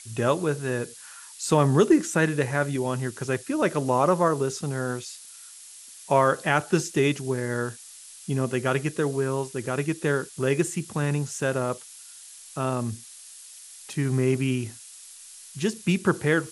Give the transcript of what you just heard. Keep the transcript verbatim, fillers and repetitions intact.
dealt with it. So I'm really excited to have you on here because I feel like a lot of our listeners are at the stage where, you know, they got to get their wills, they got to get their legacy planning set up um, to maybe just be prepared